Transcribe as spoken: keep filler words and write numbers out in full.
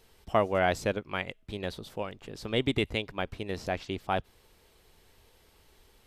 part where I said my penis was four inches. So maybe they think my penis is actually five